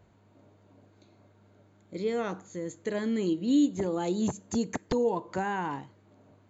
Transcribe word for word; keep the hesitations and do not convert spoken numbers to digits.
реакция страны видела из тик тока